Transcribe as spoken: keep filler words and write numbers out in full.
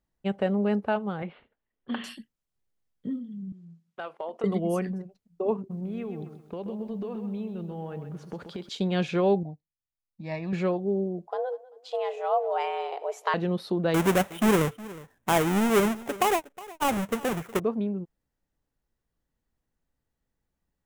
até não aguentar mais. Na volta no Delícia. ônibus, a gente dormiu, todo mundo dormindo no ônibus, porque tinha jogo. E aí o jogo, quando tinha jogo, é o estádio no sul da ilha da fila. Aí ele ficou parado, parado, então ele ficou dormindo.